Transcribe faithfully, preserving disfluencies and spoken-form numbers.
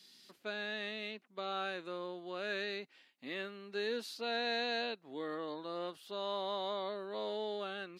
faint by the way in this sad world of sorrow and